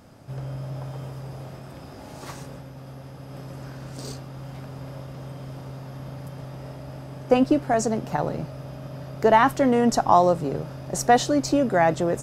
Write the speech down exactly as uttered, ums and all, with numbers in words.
Thank you, President Kelly. Good afternoon to all of you, especially to you graduates